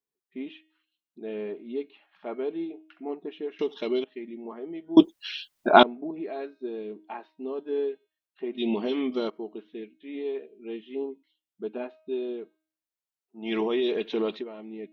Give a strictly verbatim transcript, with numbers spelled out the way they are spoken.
پیش یک خبری منتشر شد، خبر خیلی مهمی بود. انبوهی از اسناد خیلی مهم و فوق سری رژیم به دست نیروهای اطلاعاتی و امنیتی